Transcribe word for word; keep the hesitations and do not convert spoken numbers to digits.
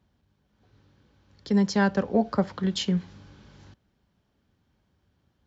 кинотеатр окко включи